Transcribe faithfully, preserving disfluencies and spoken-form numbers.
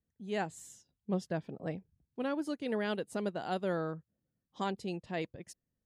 Yes, most definitely. When I was looking around at some of the other haunting type ex-